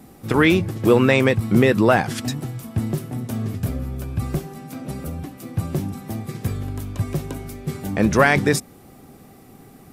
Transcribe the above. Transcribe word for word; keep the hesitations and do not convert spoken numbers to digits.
Three, we'll name it mid-left. And drag this